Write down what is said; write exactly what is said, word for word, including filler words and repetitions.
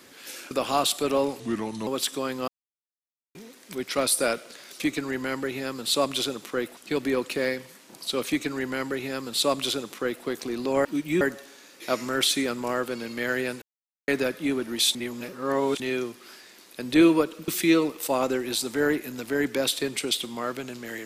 The hospital. We don't know what's going on. We trust that. If you can remember him, and so I'm just going to pray. He'll be okay. So if you can remember him, and so I'm just going to pray quickly. Lord, you have mercy on Marvin and Marion. I pray that you would receive new and do what you feel, Father, is the very in the very best interest of Marvin and Marion.